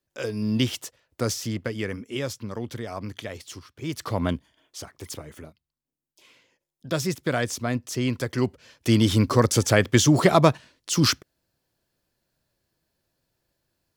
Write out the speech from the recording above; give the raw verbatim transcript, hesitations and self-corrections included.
Äh, nicht, dass Sie bei Ihrem ersten Rotary-Abend gleich zu spät kommen, sagte Zweifler. Das ist bereits mein zehnter Club, den ich in kurzer Zeit besuche, aber zu spät.